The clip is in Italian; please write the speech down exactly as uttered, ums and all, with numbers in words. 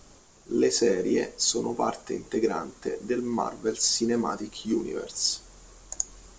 Le serie sono parte integrante del Marvel Cinematic Universe.